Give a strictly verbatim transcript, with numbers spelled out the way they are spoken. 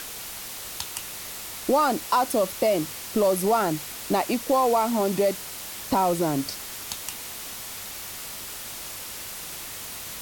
one out of ten plus one na equal one hundred thousand.